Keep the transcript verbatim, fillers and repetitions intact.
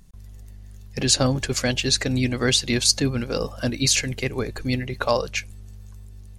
It is home to Franciscan University of Steubenville and Eastern Gateway Community College.